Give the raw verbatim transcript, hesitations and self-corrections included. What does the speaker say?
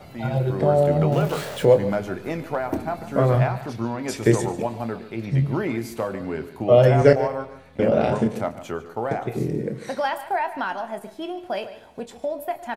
These brewers do deliver. Sure. We measured in-craft temperatures uh, after brewing at just over one hundred eighty degrees, starting with cool uh, tap exactly. water and room temperature carafes. The glass carafe model has a heating plate which holds that temperature